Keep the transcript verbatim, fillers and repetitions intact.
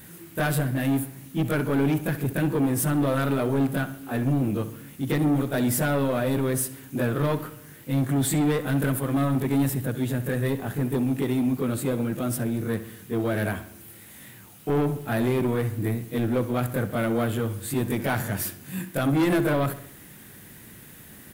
tallas naif, hipercoloristas que están comenzando a dar la vuelta al mundo y que han inmortalizado a héroes del rock e inclusive han transformado en pequeñas estatuillas tres D a gente muy querida y muy conocida como el Panza Aguirre de Guarará, o al héroe del blockbuster paraguayo Siete Cajas. También ha trabajado